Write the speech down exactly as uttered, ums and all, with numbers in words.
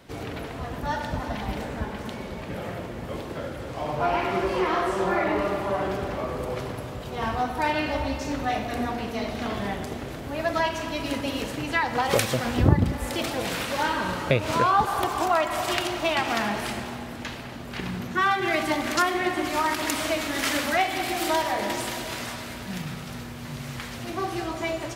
Yeah, well, Friday will be too late, then there'll be dead children. We would like to give you these. These are letters from your constituents. Wow. Hey, all support speed cameras. Hundreds and hundreds of your constituents have written you letters. We hope you will take the time.